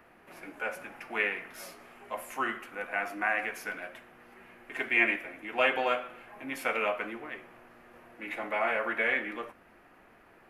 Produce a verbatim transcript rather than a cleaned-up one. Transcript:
infested twigs, a fruit that has maggots in it. It could be anything. You label it and you set it up and you wait. You come by every day and you look